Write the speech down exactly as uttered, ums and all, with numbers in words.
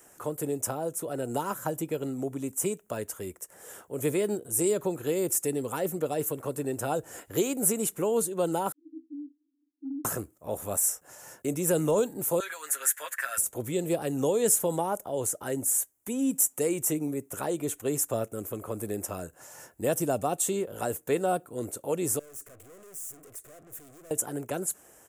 Continental zu einer nachhaltigeren Mobilität beiträgt. Und wir werden sehr konkret, denn im Reifenbereich von Continental reden Sie nicht bloß über Nach machen auch was. In dieser neunten Folge unseres Podcasts probieren wir ein neues Format aus, ein Speed-Dating mit drei Gesprächspartnern von Continental. Nertil Abaci, Ralf Benak und Odysseus Kagionis sind Experten für jeweils einen ganz